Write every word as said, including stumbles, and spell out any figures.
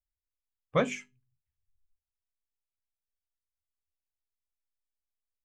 Pois.